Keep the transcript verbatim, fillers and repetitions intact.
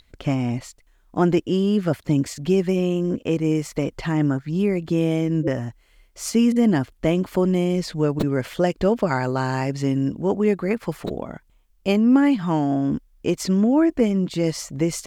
podcast. On the eve of Thanksgiving, it is that time of year again, the season of thankfulness where we reflect over our lives and what we are grateful for. In my home, it's more than just this